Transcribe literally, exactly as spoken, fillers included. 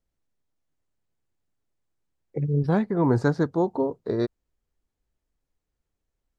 Eh, ¿Sabes que comencé hace poco?